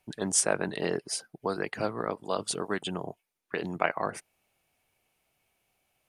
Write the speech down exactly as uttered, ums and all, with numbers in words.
and Seven Is was a cover of Love's original, written by Arthur.